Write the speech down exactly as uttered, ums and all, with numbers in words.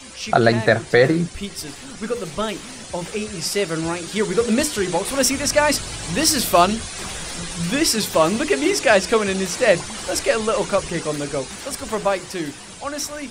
a la intemperie. We got the bite of eighty-seven right here. We got the mystery box. Want to see this, guys? This is fun. This is fun. Look at these guys coming in instead. Let's get a little cupcake on the go. Let's go for bite two. Honestly,